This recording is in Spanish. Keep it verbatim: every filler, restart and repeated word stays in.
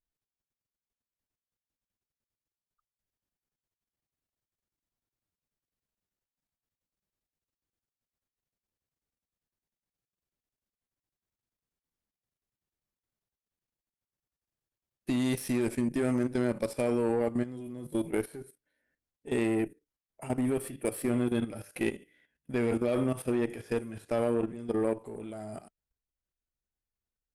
Sí, sí, definitivamente me ha pasado al menos unas dos veces. Eh, ha habido situaciones en las que de verdad no sabía qué hacer, me estaba volviendo loco. La,